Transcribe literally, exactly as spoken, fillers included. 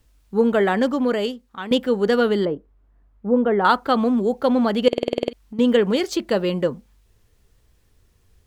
உங்கள் அணுகுமுறை அணிக்கு உதவவில்லை. உங்கள் ஆக்கமும் ஊக்கமும் அதிகரிக்க நீங்கள் முயற்சிக்க வேண்டும்.